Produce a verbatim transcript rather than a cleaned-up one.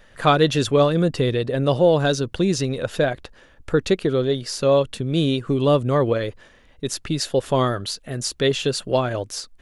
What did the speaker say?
Cottage is well imitated, and the whole has a pleasing effect, particularly so to me who love Norway, its peaceful farms and spacious wilds.